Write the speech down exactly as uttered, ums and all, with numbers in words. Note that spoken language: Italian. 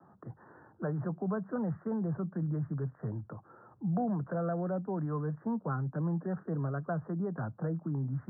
La disoccupazione scende sotto il dieci per cento. Boom tra lavoratori over cinquanta, mentre afferma la classe di età tra i quindici